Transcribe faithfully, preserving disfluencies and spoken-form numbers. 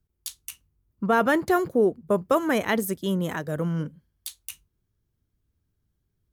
Baban Tanko babban mai arziki ne a garinmu.